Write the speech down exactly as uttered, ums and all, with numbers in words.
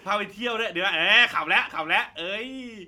พาไปเที่ยวด้วยเดี๋ยวเอ๊ะขับแล้วขับแล้วเอ้ย